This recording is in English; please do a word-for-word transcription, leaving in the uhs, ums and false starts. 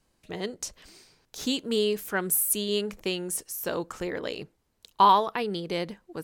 keep me from seeing things so clearly. All I needed was